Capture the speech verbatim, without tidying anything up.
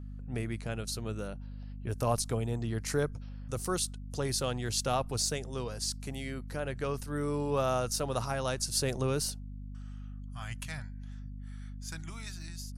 maybe kind of some of the your thoughts going into your trip. The first place on your stop was Saint Louis. Can you kind of go through uh, some of the highlights of Saint Louis? I can. Saint Louis is